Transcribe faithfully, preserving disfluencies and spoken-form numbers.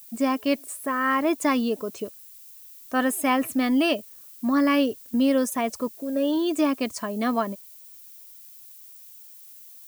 Jacket साह्रै चाहिएको थियो तर सेल्सम्यानले मलाई मेरो साइजको कुनै ज्याकेट छैन भने।